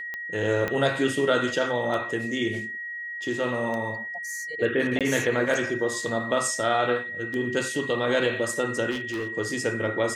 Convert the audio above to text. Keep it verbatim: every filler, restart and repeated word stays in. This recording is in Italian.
eh, una chiusura, diciamo, a tendine. Ci sono Eh sì, le eh tendine che sì. magari si possono abbassare, eh, di un tessuto magari abbastanza rigido, così sembra quasi